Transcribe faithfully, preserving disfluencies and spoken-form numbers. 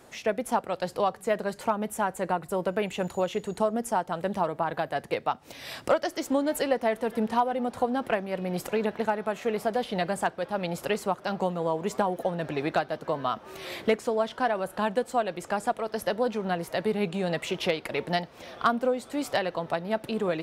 შრებით საპროტესტო აქცია დღეს თვრამეტ საათზე გაგრძელდება იმ შემთხვევაში თუ თორმეტ საათამდე მთავრობა არ გადადგება. პროტესტის მონაწილეთა ერთ-ერთი მთავარი მოთხოვნა პრემიერ-მინისტრი ირაკლი ღარიბაშვილისა და შინაგან საქმეთა მინისტრის ვახტანგ გომელაურის დაუყოვნებლივი გადადგომა. ლექსო ლაშქარავას გარდაცვალების გასაპროტესტებლად ჟურნალისტები რეგიონებში შეიკრიბნენ. ამ დროისთვის ტელეკომპანია პირველი